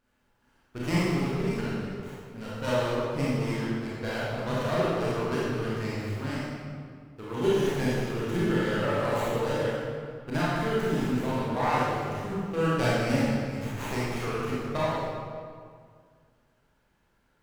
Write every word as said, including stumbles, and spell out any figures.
The king was a patron, and a fellow king leaders think that among other things were written to retain his reign. The religious tenets of the Tudor era are also there, but now Puritanism is on the rise with a true third dynamic into the state church and Catholic.